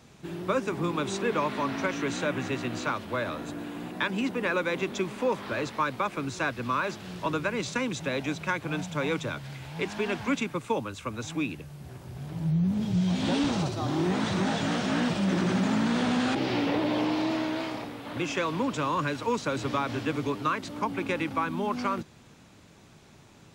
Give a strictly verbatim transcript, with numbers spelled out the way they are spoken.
both of whom have slid off on treacherous surfaces in South Wales. And he's been elevated to fourth place by Bufham's sad demise on the very same stage as Kaikkonen's Toyota. It's been a gritty performance from the Swede. Michel Mouton has also survived a difficult night, complicated by more trans...